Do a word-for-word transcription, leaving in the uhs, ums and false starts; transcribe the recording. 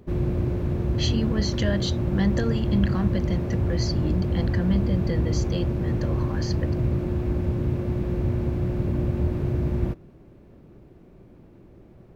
She was judged mentally incompetent to proceed and committed to the state mental hospital.